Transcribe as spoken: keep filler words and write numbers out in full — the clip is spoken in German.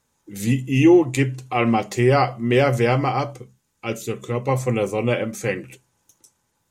Wie Io gibt Amalthea mehr Wärme ab, als der Körper von der Sonne empfängt.